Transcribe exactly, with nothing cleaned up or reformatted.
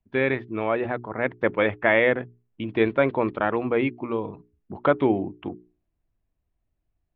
Teres, no vayas a correr, te puedes caer. Intenta encontrar un vehículo, busca tu, tu